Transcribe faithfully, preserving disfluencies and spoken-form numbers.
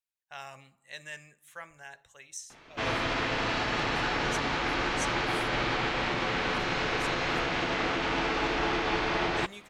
Um, and then from that place of then you